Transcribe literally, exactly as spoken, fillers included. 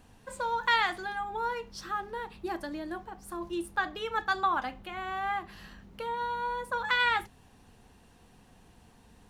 โซแอสเลยนะเว้ยฉันน่ะอยากจะเรียนเรื่องแบบ Southeast Study มาตลอดอะแกแกโซแอส